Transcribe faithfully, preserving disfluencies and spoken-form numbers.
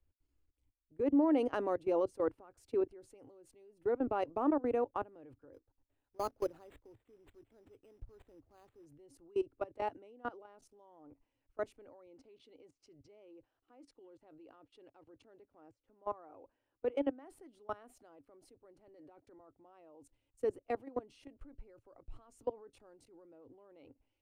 Good morning, I'm Margiela Sword, Fox two with your Saint Louis news, driven by Bomarito Automotive Group. Lockwood High School students return to in-person classes this week, but that may not last long. Freshman orientation is today. High schoolers have the option of return to class tomorrow. But in a message last night from Superintendent Doctor Mark Miles, says everyone should prepare for a possible return to remote learning.